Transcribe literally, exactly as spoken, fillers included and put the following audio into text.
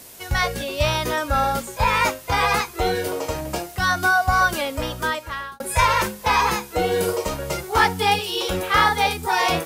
Too many animals. Come along and meet my pals. What they eat, how they play.